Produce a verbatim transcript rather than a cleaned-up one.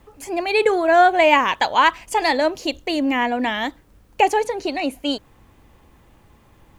ฉันยังไม่ได้ดูเลิกเลยอะแต่ว่าฉันเริ่มคิดธีมงานแล้วนะแกช่วยฉันคิดหน่อยสิ